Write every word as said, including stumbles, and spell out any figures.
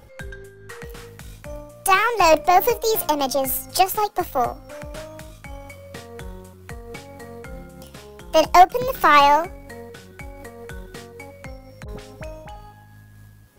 Download both of these images just like before. Then open the file